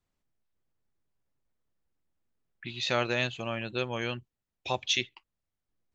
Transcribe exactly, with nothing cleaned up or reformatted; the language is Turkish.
Bilgisayarda en son oynadığım oyun P U B G.